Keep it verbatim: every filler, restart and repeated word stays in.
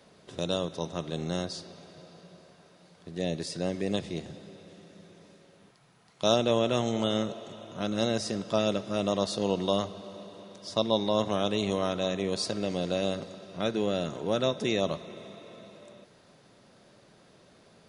فلا تظهر للناس، فجاء الإسلام بنفيها. قال: ولهما عن أنس قال: قال رسول الله صلى الله عليه وعلى آله وسلم: لا عدوى ولا طيرة.